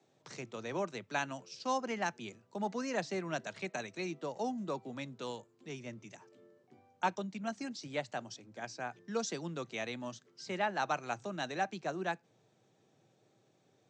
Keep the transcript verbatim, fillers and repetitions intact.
objeto de borde plano sobre la piel, como pudiera ser una tarjeta de crédito o un documento de identidad. A continuación, si ya estamos en casa, lo segundo que haremos será lavar la zona de la picadura